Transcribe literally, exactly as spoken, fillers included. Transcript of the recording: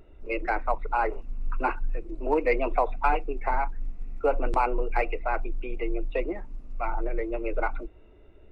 មានការសោកស្ដាយណាស់មួយដែលខ្ញុំសោកស្ដាយគឺថាគាត់មិនបានមើលឯកសារទីពីរដែលខ្ញុំចេញបាទអានេះដែលខ្ញុំមានសារៈ